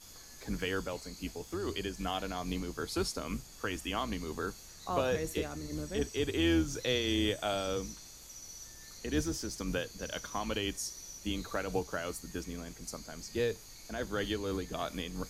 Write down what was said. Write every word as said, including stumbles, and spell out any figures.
conveyor belting people through. It is not an Omnimover system. Praise the Omnimover. Oh, but praise the it, Omnimover. It, it is a uh, it is a system that that accommodates the incredible crowds that Disneyland can sometimes get. And I've regularly gotten in